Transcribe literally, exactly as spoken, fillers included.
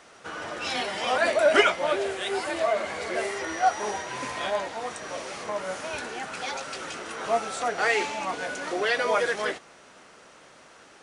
Hey, the winner will get a